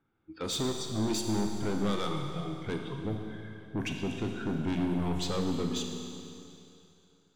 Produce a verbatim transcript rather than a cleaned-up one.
Tasovac, a mi smo pre dva dana, dan pre toga, u četvrtak bili u Novom Sadu da bismo